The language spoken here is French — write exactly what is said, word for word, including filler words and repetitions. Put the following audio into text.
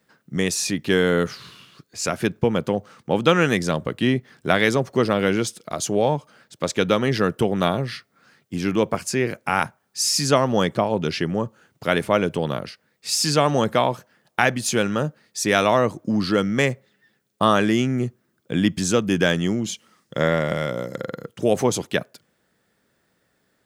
mais c'est que ça ne fit pas, mettons. On va vous donner un exemple, OK? La raison pourquoi j'enregistre à soir, c'est parce que demain, j'ai un tournage et je dois partir à six heures moins quart de chez moi pour aller faire le tournage. six heures moins quart, habituellement, c'est à l'heure où je mets en ligne l'épisode des Dan News euh, trois fois sur quatre.